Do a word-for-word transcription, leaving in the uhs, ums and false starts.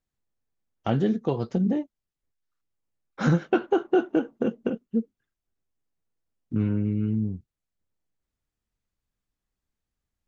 안 질릴 것 같은데? 음,